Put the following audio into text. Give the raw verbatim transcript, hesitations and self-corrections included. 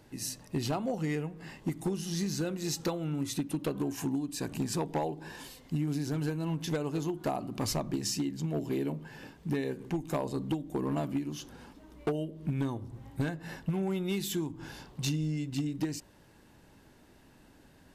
já morreram e cujos exames estão no Instituto Adolfo Lutz, aqui em São Paulo, e os exames ainda não tiveram resultado para saber se eles morreram de, por causa do coronavírus ou não, né? No início de, de desse